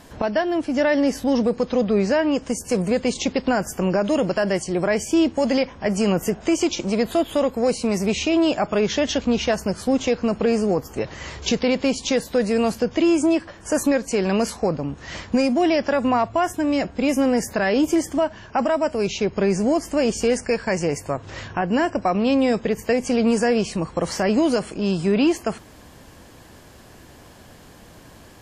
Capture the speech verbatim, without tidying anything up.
По данным Федеральной службы по труду и занятости, в две тысячи пятнадцатом году работодатели в России подали одиннадцать тысяч девятьсот сорок восемь извещений о происшедших несчастных случаях на производстве. четыре тысячи сто девяносто три из них со смертельным исходом. Наиболее травмоопасными признаны строительство, обрабатывающее производство и сельское хозяйство. Однако, по мнению представителей независимых профсоюзов и юристов,